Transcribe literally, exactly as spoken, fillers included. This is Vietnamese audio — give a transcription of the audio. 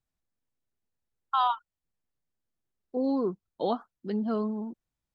Ờ. U, ủa bình thường